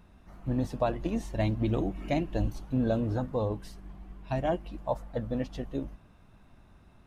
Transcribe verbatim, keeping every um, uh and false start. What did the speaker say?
Municipalities rank below cantons in Luxembourg's hierarchy of administrative